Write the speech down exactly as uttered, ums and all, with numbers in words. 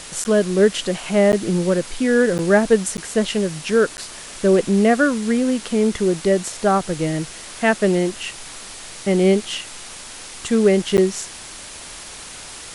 The sled lurched ahead in what appeared a rapid succession of jerks, though it never really came to a dead stop again. Half an inch, an inch, two inches.